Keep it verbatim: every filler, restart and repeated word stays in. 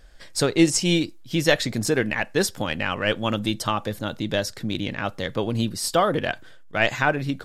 So is he, he's actually considered at this point now, right, one of the top, if not the best comedian out there. But when he started out, right, how did he